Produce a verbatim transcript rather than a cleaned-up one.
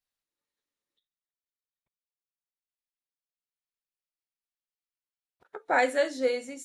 Rapaz, às vezes